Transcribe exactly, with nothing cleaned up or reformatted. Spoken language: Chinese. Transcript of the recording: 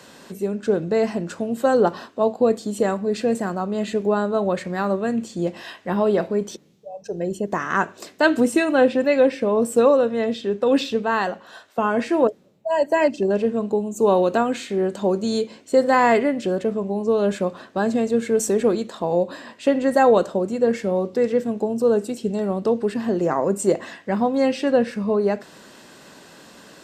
已经准备很充分了，包括提前会设想到面试官问我什么样的问题，然后也会提前准备一些答案。但不幸的是，那个时候所有的面试都失败了，反而是我在在职的这份工作，我当时投递现在任职的这份工作的时候，完全就是随手一投，甚至在我投递的时候，对这份工作的具体内容都不是很了解，然后面试的时候也